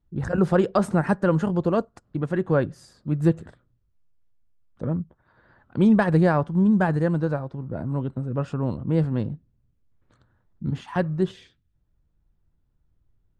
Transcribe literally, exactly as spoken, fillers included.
بيخلوا فريق اصلا حتى لو مش واخد بطولات يبقى فريق كويس ويتذكر. تمام. مين بعد كده على طول؟ مين بعد ريال مدريد على طول بقى من وجهة نظري؟ برشلونة مية في المية. مش حدش.